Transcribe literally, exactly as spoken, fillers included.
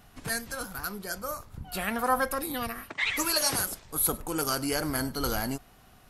मैंने तो हरामजादो जानवरों पे तो नहीं हो रहा। तू भी लगा मास्क। सबको लगा दिया यार, मैंने तो लगाया नहीं।